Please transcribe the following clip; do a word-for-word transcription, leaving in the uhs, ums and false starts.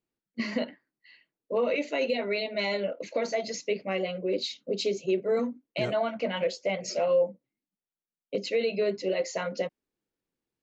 Well, if I get really mad, of course, I just speak my language, which is Hebrew, and yep. no one can understand. So it's really good to like sometimes